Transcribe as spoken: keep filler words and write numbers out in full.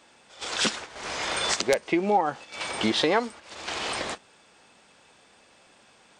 We've got two more. Do you see them?